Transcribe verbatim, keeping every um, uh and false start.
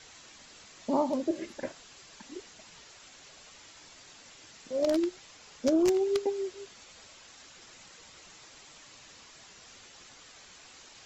あ、本当ですか。えー、えー